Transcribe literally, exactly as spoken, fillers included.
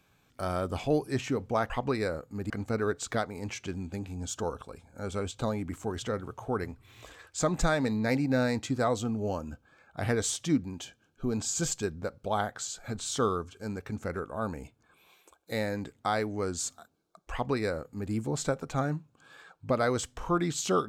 Uh, the whole issue of black, probably a medieval Confederates, got me interested in thinking historically. As I was telling you before we started recording, sometime in ninety-nine, two thousand one, I had a student who insisted that blacks had served in the Confederate Army. And I was probably a medievalist at the time, but I was pretty certain